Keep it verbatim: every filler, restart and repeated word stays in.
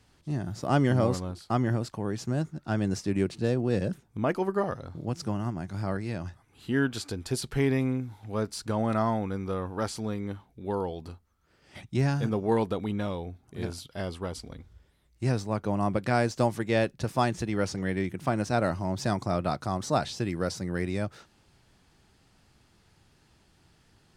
Yeah, so I'm your More host. I'm your host, Corey Smith. I'm in the studio today with Michael Vergara. What's going on, Michael? How are you? I'm here just anticipating what's going on in the wrestling world. Yeah. In the world that we know is yeah. as wrestling. Yeah, there's a lot going on. But guys, don't forget to find City Wrestling Radio. You can find us at our home, soundcloud.com slash City Wrestling Radio.